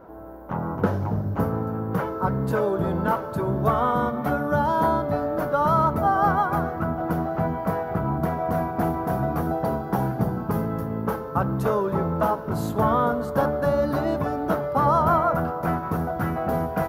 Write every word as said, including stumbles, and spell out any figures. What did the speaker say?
I told you not to wander around in the dark. I told you about the swans that they live in the park.